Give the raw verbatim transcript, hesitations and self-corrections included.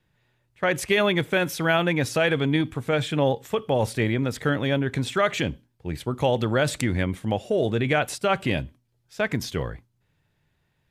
tried scaling a fence surrounding a site of a new professional football stadium that's currently under construction. Police were called to rescue him from a hole that he got stuck in. Second story.